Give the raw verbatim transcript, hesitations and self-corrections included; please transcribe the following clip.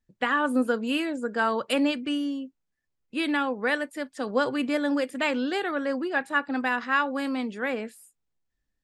thousands of years ago, and it be, you know, relative to what we're dealing with today. Literally, we are talking about how women dress